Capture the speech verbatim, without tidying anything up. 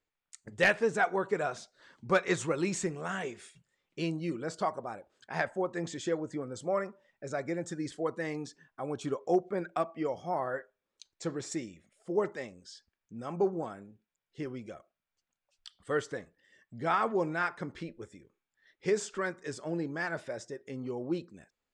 Death is at work at us, but it's releasing life in you. Let's talk about it. I have four things to share with you on this morning. As I get into these four things, I want you to open up your heart to receive. Four things. Number one, here we go. First thing, God will not compete with you. His strength is only manifested in your weakness.